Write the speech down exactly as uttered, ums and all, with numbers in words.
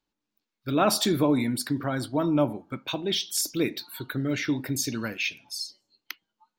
The last two volumes comprise one novel but published split for commercial considerations.